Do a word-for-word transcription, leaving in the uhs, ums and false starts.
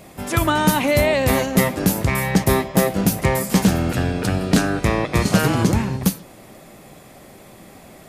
To my head.